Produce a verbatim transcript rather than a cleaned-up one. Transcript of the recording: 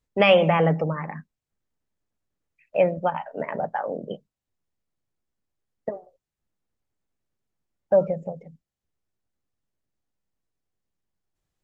नहीं, पहले तुम्हारा। इस बार मैं बताऊंगी। तुम सोचो सोचो।